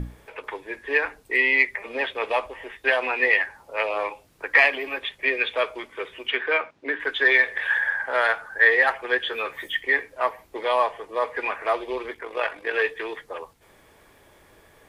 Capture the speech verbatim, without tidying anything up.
позиция и към днешна дата се стоя на нея. А, така или иначе, тези неща, които се случиха, мисля, че а, е ясно вече на всички. Аз тогава с вас имах разговор, ви казах, гледайте устава.